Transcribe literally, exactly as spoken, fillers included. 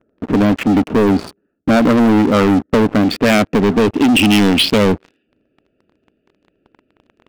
production because not only are we both on staff, but we're both engineers. So